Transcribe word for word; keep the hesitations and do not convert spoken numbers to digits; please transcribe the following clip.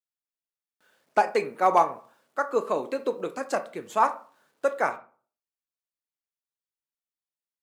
Tại tỉnh Cao Bằng, các cửa khẩu tiếp tục được thắt chặt kiểm soát. Tất cả